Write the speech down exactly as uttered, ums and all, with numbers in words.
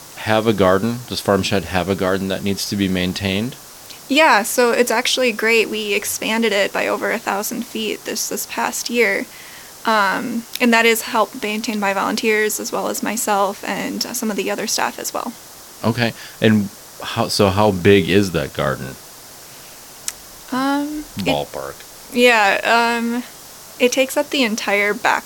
have a garden? Does Farm Shed have a garden that needs to be maintained? Yeah, so it's actually great. We expanded it by over a thousand feet this this past year. Um, and that is helped maintained by volunteers as well as myself and uh, some of the other staff as well. Okay. And how so how big is that garden? Um, Ballpark. It, yeah. Um, it takes up the entire back